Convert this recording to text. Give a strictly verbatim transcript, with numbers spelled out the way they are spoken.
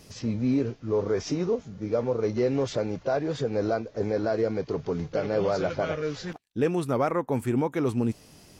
recibir los residuos, digamos, rellenos sanitarios en el, en el área metropolitana de Guadalajara. Lemus Navarro confirmó que los municipios